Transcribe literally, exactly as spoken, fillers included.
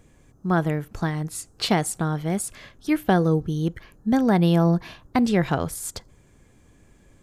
Mother of Plants, Chess Novice, your fellow weeb, millennial, and your host.